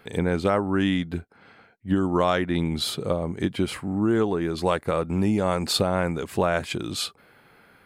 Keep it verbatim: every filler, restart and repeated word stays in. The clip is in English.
And as I read your writings, um, it just really is like a neon sign that flashes.